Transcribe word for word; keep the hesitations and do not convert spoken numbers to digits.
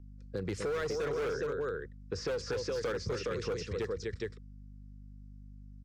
Then before I said a word, the sales consultant started pushing me towards a particular.